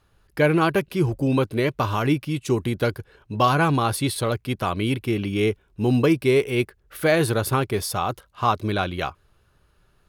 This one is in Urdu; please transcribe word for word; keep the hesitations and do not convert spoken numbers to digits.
کرناٹک کی حکومت نے پہاڑی کی چوٹی تک بارہ ماسی سڑک کی تعمیر کے لیے ممبئی کے ایک فیض رساں کے ساتھ ہاتھ ملا لیا۔